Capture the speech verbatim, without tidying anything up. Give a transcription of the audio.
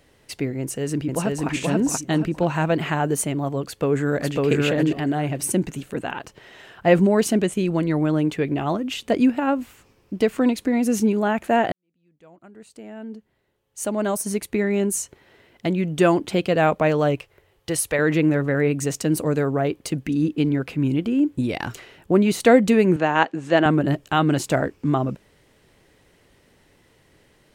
experiences, and people have questions, and people, have, and people haven't had the same level of exposure, exposure education, and I have sympathy for that. I have more sympathy when you're willing to acknowledge that you have different experiences and you lack that, and you don't understand someone else's experience, and you don't take it out by like disparaging their very existence or their right to be in your community. Yeah. When you start doing that, then I'm gonna I'm gonna start mama.